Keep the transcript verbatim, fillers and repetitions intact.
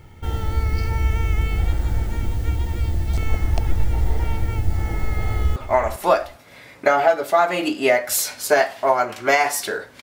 on a foot. Now I have the five eighty E X set on master.